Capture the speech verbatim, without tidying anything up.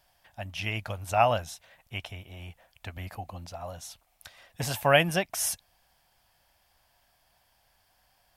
and Jay Gonzalez, aka D'Amico Gonzalez. This is Forensics.